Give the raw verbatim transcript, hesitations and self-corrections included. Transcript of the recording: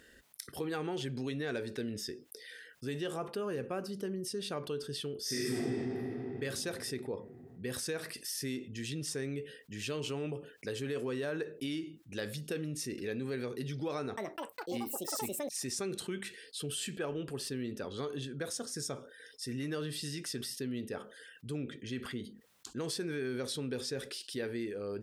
Premièrement, j'ai bourriné à la vitamine C. Vous allez dire, Raptor, il n'y a pas de vitamine C chez Raptor Nutrition. C'est faux. Berserk, c'est quoi ? Berserk, c'est du ginseng, du gingembre, de la gelée royale et de la vitamine C et la nouvelle ver- et du guarana. Ah et c'est, c'est, ces cinq trucs sont super bons pour le système immunitaire. Berserk, c'est ça. C'est l'énergie physique, c'est le système immunitaire. Donc, j'ai pris l'ancienne version de Berserk qui avait euh,